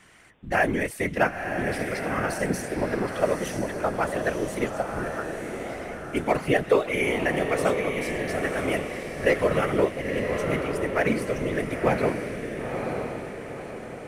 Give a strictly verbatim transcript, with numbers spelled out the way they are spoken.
daño, etcétera. Nosotros como Amasense hemos demostrado que somos capaces de reducir esta problemática. Y por cierto, eh, el año pasado, creo que es interesante también recordarlo, en el Cosmetics de París dos mil veinticuatro,